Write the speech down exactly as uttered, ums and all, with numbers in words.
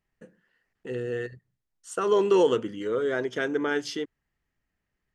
E, salonda olabiliyor. Yani kendime ait şey